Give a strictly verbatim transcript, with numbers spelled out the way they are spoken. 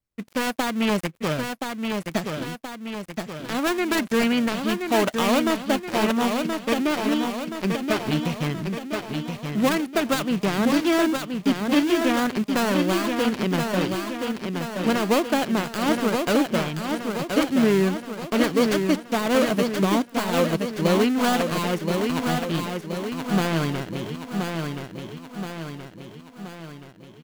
purified music, purified music, purified music. I remember dreaming that he pulled all of my stuffed animals and spit at me and brought me to him. Once they brought me down to him, he put me down and started laughing in my face. When I woke up, my eyes were open, I couldn't move, and it looked like the shadow of a small child with glowing red eyes, glowing red eyes, smiling at me, smiling at me, smiling at me, smiling at me.